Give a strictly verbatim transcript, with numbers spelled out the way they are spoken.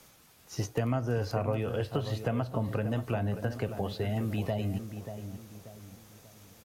Sistemas de desarrollo. Estos sistemas comprenden planetas que poseen vida individual.